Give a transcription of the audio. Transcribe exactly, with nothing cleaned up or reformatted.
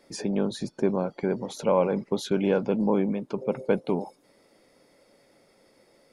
Diseñó un sistema que demostraba la imposibilidad del movimiento perpetuo.